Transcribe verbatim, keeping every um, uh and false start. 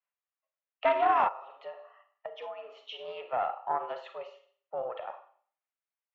Gaillard adjoins Geneva on the Swiss border.